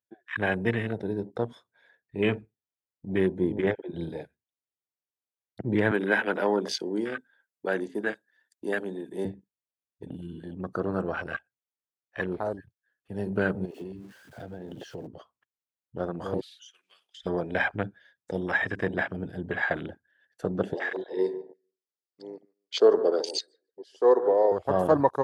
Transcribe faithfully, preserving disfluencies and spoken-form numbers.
إحنا عندنا هنا طريقة الطبخ هي ب ب بيعمل بيعمل اللحمة الأول يسويها، وبعد كده يعمل الإيه، ال المكرونة لوحدها، حلو حلو. الكلام. هناك بقى ب إيه، عمل الشوربة، بعد ما خلّص ماشي. الشوربة وسوى اللحمة، طلّع حتت اللحمة من قلب الحلة، يفضّل في الحلة إيه، إمم، شوربة بس. الشوربة آه، ويحط فيها آه. المكرونة